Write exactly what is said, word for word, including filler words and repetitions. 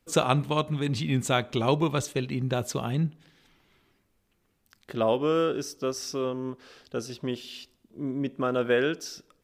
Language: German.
zu antworten, wenn ich Ihnen sage Glaube? Was fällt Ihnen dazu ein? Glaube ist, dass, dass ich mich mit meiner Welt